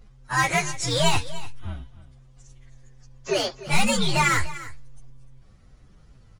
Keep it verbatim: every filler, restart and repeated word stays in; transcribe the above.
啊，这是姐。对，男的女的？